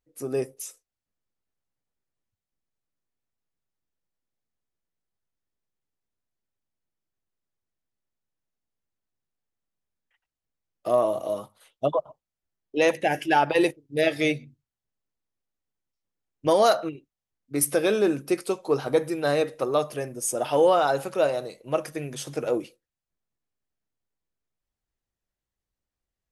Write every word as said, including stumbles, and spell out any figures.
طلعت. اه اه هو اللي هي بتاعت لعبالي في دماغي. ما هو بيستغل التيك توك والحاجات دي ان هي بتطلعه ترند الصراحه، هو على فكره يعني ماركتنج شاطر قوي.